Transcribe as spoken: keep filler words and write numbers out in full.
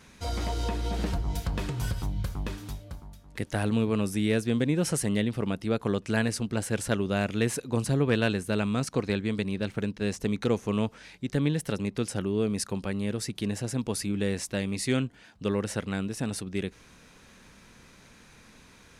¿Qué tal? Muy buenos días. Bienvenidos a Señal Informativa Colotlán. Es un placer saludarles. Gonzalo Vela les da la más cordial bienvenida al frente de este micrófono y también les transmito el saludo de mis compañeros y quienes hacen posible esta emisión. Dolores Hernández en la subdirección.